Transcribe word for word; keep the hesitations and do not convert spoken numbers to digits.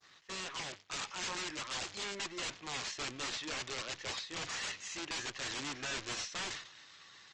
faire aller le rail immédiatement ces mesures de rétorsion si les États-Unis lèvent le sang.